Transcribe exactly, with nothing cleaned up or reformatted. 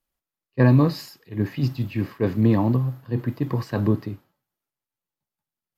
Kalamos est le fils du dieu fleuve Méandre, réputé pour sa beauté.